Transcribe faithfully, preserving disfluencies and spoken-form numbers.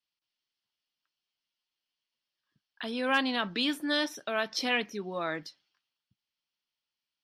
Are you running a business or a charity ward?